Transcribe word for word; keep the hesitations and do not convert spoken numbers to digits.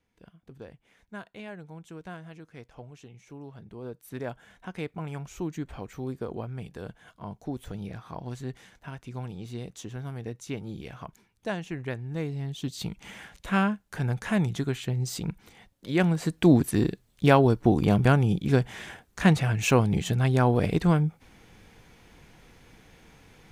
对啊，对不对？那 A I 人工智慧当然它就可以同时你输入很多的资料，它可以帮你用数据跑出一个完美的、呃、库存也好，或是它提供你一些尺寸上面的建议也好。但是人类这件事情，它可能看你这个身形，一样的是肚子腰围不一样，比方你一个看起来很瘦的女生，她腰围、欸、突然